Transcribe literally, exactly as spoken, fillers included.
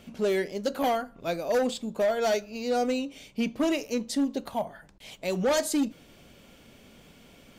player in the car, like an old school car, like, you know what I mean? He put it into the car. And once he